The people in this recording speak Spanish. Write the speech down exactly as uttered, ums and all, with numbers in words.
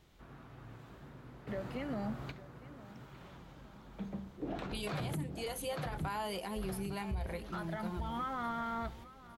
Creo que no. Que yo me haya sentido así atrapada de, ay, yo sí la amarré. Atrapada.